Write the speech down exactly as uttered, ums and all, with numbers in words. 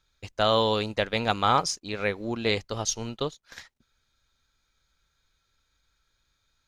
Estado intervenga más y regule estos asuntos.